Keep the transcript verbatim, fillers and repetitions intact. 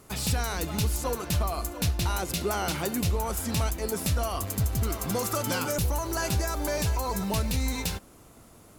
I shine, you a solar car. Eyes blind, how you gonna see my inner star? Hmm. Most of them nah. They from like they're made of money.